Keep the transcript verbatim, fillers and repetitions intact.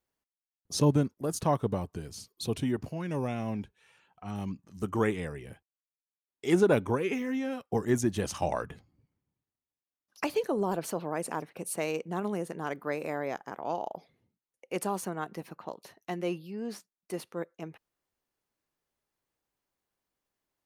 So then let's talk about this. So to your point around um, the gray area, is it a gray area or is it just hard? I think a lot of civil rights advocates say not only is it not a gray area at all, it's also not difficult. And they use disparate impact